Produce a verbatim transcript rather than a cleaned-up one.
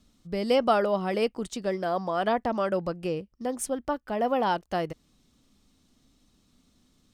ಬೆಲೆಬಾಳೋ ಹಳೇ ಕುರ್ಚಿಗಳ್ನ ಮಾರಾಟ ಮಾಡೋ ಬಗ್ಗೆ ನಂಗ್ ಸ್ವಲ್ಪ ಕಳವಳ ಆಗ್ತಾ ಇದೆ.